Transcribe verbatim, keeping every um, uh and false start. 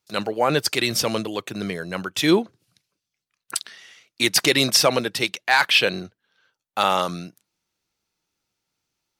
Number one, it's getting someone to look in the mirror. Number two, it's getting someone to take action um,